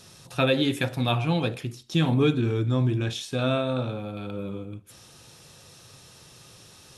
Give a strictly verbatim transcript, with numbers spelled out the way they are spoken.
travailler et faire ton argent, on va te critiquer en mode euh, non mais lâche ça, euh,